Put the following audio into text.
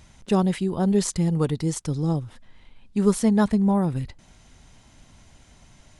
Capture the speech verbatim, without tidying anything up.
John, if you understand what it is to love, you will say nothing more of it.